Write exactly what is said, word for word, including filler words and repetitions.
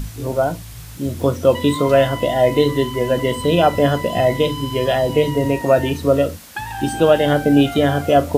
होगा, post office होगा, यहाँ पे एड्रेस दे दीजिएगा। जैसे ही आप यहाँ पे एड्रेस दीजिएगा, एड्रेस देने के बाद इस वाले इसके बाद यहाँ पे नीचे यहाँ पे आपको